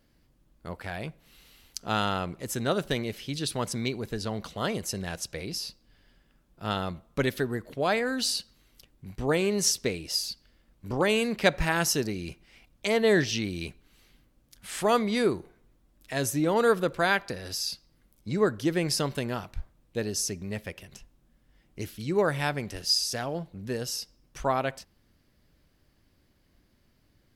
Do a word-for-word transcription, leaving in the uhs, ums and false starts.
Okay. Um, it's another thing if he just wants to meet with his own clients in that space. Um, but if it requires brain space, brain capacity, energy from you as the owner of the practice, you are giving something up that is significant. If you are having to sell this product,